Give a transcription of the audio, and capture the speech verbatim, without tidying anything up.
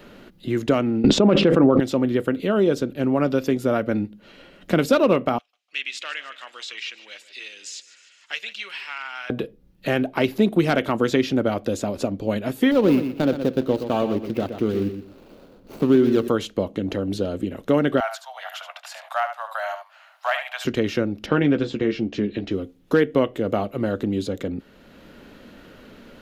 you've done so much different work in so many different areas. And, and one of the things that I've been kind of settled about, maybe starting our conversation with, is I think you had, and I think we had a conversation about this at some point, a fairly kind of typical scholarly trajectory through your first book in terms of, you know, going to grad school. We actually went to the same grad program, writing a dissertation, turning the dissertation to into a great book about American music. And